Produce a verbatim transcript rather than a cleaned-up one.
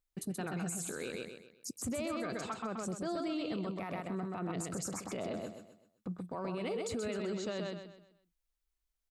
within our history. Today we're going to talk about disability and look at it from a feminist perspective. But before we get into it, Alicia,